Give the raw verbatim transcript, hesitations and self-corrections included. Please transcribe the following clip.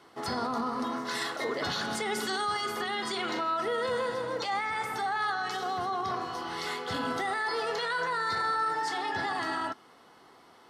더 오래 버틸 수 있을지 모르겠어요. 기다리면 언젠가